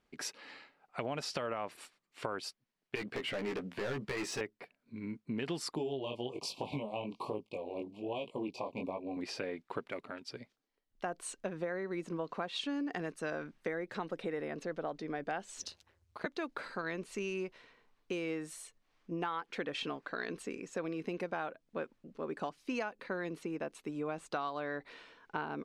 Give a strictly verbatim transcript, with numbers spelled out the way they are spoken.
I want to start off first, big picture. I need a very basic m- middle school level explainer on crypto. Like, what are we talking about when we say cryptocurrency? That's a very reasonable question, and it's a very complicated answer, but I'll do my best. Cryptocurrency is not traditional currency. So when you think about what, what we call fiat currency, that's the U S dollar, um,